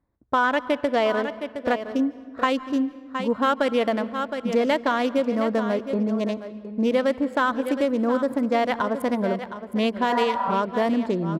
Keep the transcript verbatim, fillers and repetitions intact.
പാറക്കെട്ട് കയറൽ, trekking, hiking, ഗുഹാപര്യടനം, ജല കായിക വിനോദങ്ങൾ എന്നിങ്ങനെ നിരവധി സാഹസിക വിനോദസഞ്ചാര അവസരങ്ങളും മേഘാലയ വാഗ്ദാനം ചെയ്യുന്നു.